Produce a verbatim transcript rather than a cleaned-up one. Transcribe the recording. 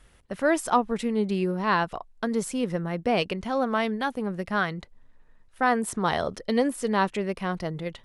The first opportunity you have, undeceive him, I beg, and tell him I am nothing of the kind." Franz smiled. An instant after the Count entered.